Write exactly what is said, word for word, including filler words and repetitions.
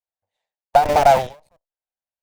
tan maravilloso